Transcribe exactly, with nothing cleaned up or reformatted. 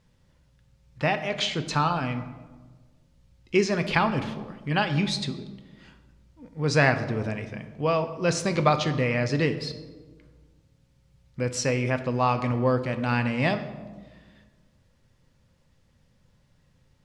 that extra time isn't accounted for. You're not used to it. What does that have to do with anything? Well, let's think about your day as it is. Let's say you have to log into work at nine a.m.